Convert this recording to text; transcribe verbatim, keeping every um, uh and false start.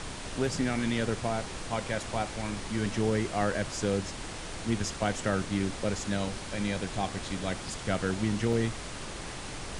listening on any other po- podcast platform, if you enjoy our episodes, leave us a five-star review. Let us know any other topics you'd like us to cover. We enjoy